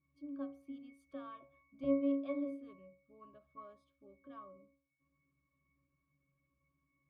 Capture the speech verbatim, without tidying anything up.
Cup Series star Davey Ellison won the first four crowns.